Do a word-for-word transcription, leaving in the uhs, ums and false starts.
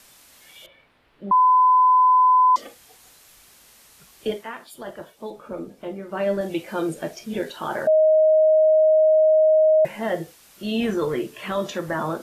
It acts like a fulcrum, and your violin becomes a teeter-totter. Your head easily counterbalances